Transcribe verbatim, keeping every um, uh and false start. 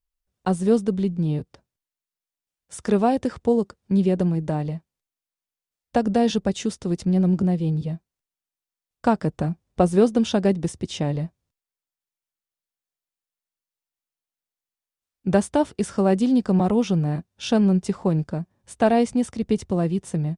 А звезды бледнеют. Скрывает их полог неведомой дали. Так дай же почувствовать мне на мгновенье. Как это, по звездам шагать без печали? Достав из холодильника мороженое, Шеннон тихонько, стараясь не скрипеть половицами,